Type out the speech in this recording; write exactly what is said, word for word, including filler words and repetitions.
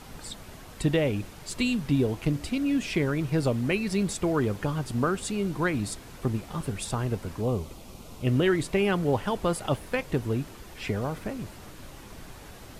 Today, Steve Deal continues sharing his amazing story of God's mercy and grace from the other side of the globe. And Larry Stamm will help us effectively share our faith.